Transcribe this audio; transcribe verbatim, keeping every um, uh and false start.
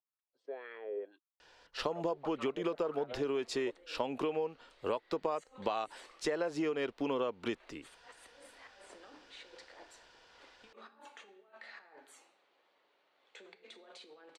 সম্ভাব্য জটিলতার মধ্যে রয়েছে সংক্রমণ, রক্তপাত বা চ্যালাজিয়নের পুনরাবৃত্তি।